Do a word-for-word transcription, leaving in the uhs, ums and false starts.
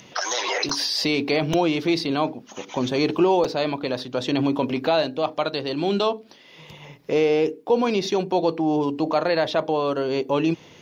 pandemia. Sí, que es muy difícil, ¿no? Conseguir clubes, sabemos que la situación es muy complicada en todas partes del mundo. Eh, ¿Cómo inició un poco tu, tu carrera ya por eh, Olimpia?